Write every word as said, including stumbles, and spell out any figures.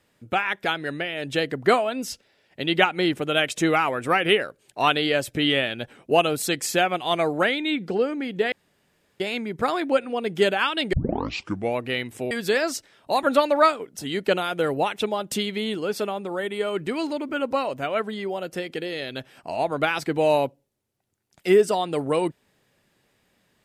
Back, I'm your man, Jacob Goins, and you got me for the next two hours right here on E S P N one oh six point seven on a rainy, gloomy day. Game you probably wouldn't want to get out and go. Basketball game four. News is Auburn's on the road, so you can either watch them on T V, listen on the radio, do a little bit of both, however you want to take it in. Auburn basketball is on the road.